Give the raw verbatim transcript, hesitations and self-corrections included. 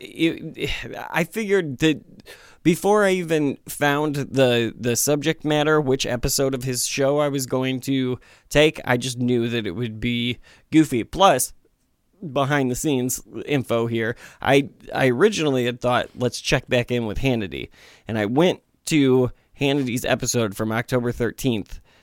it, I figured that before I even found the the subject matter, which episode of his show I was going to take, I just knew that it would be Goofy. Plus, behind the scenes info here, I, I originally had thought, let's check back in with Hannity. And I went to Hannity's episode from October thirteenth